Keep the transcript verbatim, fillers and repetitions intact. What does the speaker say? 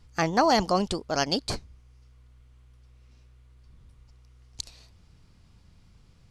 and now I am going to run it.